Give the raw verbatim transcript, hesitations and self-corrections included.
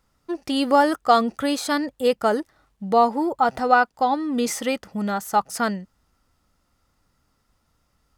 कम तिबल concretion एकल, बहु अथवा कम मिश्रित हुन सक्छन्।